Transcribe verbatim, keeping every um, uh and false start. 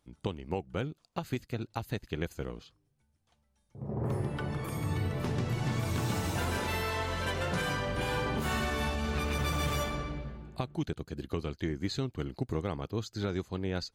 Τόνι Μόγκμπελ αφήθηκε, αφέθηκε ελεύθερος. Ακούτε το κεντρικό δελτίο ειδήσεων του ελληνικού προγράμματος της ραδιοφωνίας